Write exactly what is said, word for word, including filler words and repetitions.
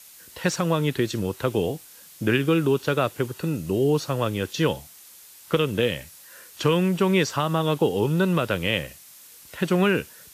태상황이 되지 못하고 늙을 노자가 앞에 붙은 노 상황이었지요. 그런데 정종이 사망하고 없는 마당에 태종을